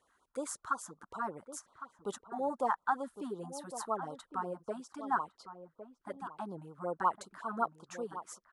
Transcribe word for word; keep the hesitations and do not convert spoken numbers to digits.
This puzzled the pirates, but all their other feelings were swallowed by a base delight that the enemy were about to come up the trees,